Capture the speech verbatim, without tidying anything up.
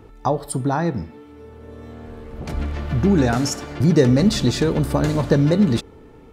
auch zu bleiben. Du lernst, wie der menschliche und vor allen Dingen auch der männliche